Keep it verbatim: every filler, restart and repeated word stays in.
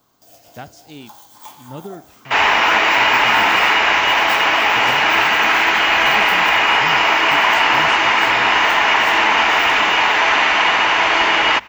That's a another